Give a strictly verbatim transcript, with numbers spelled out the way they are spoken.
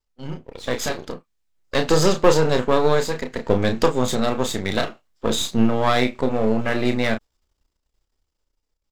Ujú, exacto. Entonces, pues en el juego ese que te comento funciona algo similar. Pues no hay como una línea